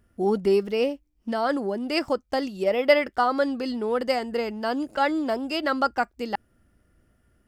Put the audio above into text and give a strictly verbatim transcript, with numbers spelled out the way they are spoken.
ಓ ದೇವ್ರೇ! ನಾನ್ ಒಂದೇ ಹೊತ್ತಲ್ಲಿ ಎರಡೆರಡ್ ಕಾಮನ್‌ಬಿಲ್ಲ್ ನೋಡ್ದೆ ಅಂದ್ರೆ ನನ್ ಕಣ್ಣ್ ನಂಗೇ ನಂಬಕ್ಕಾಗ್ತಿಲ್ಲ.